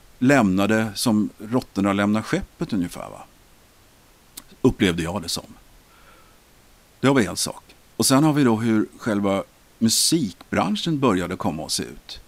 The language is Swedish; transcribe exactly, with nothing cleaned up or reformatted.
lämnade som råttorna lämnar skeppet ungefär, va? Upplevde jag det som. Det var en sak. Och sen har vi då hur själva musikbranschen började komma och se ut.